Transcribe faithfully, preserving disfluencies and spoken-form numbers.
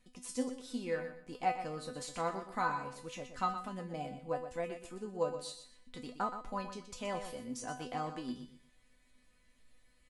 He could still hear the echoes of the startled cries which had come from the men who had threaded through the woods to the up-pointed tail fins of the L B.